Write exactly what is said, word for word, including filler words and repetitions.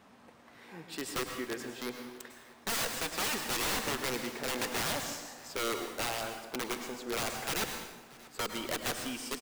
She's so cute, isn't she? Yeah, so today's video, we're going to be cutting the grass. So uh, it's been a week since we last cut it. So the F S E